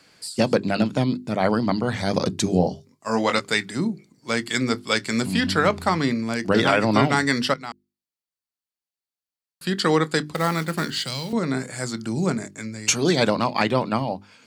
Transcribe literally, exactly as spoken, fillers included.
Yeah, but none of them that I remember have a dual. Or what if they do? Like in the like in the future, mm. upcoming, like right, not, I don't they're know. They're not getting shut down. Future, what if they put on a different show and it has a dual in it? And they truly, I don't know. I don't know.